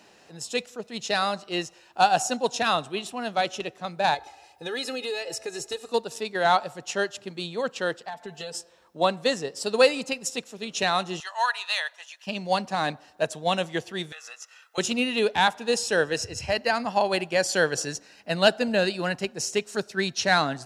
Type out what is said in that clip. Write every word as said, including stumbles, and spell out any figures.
And the Stick for Three Challenge is a simple challenge. We just want to invite you to come back. And the reason we do that is because it's difficult to figure out if a church can be your church after just one visit. So the way that you take the Stick for Three Challenge is you're already there because you came one time. That's one of your three visits. What you need to do after this service is head down the hallway to guest services and let them know that you want to take the Stick for Three Challenge.